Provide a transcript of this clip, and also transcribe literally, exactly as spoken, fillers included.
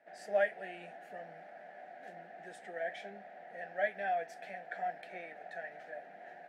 slightly from in this direction, and right now it's concave a tiny bit.